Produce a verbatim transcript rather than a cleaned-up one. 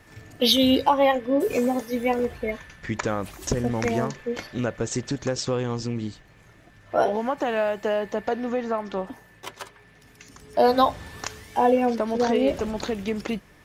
J'ai eu arrière-goût et mort d'hiver nucléaire. Putain, tellement bien. On a passé toute la soirée en zombie. Ouais. Au moment, t'as pas de nouvelles armes, toi? Euh, non. Allez, on t'as montré, t'as montré le gameplay.